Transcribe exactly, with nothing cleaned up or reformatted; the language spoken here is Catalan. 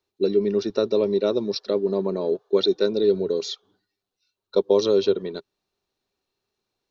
La lluminositat de la mirada mostrava un home nou, quasi tendre i amorós, que posa a germinar.